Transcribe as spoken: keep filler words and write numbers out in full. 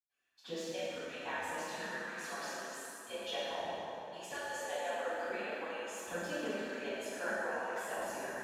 just improving access to career resources in general. He's done this in a number of creative ways, particularly in his current role at Excelsior.